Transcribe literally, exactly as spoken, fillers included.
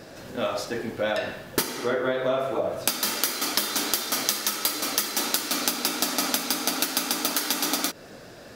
uh, sticking pad. Right, right, left, left.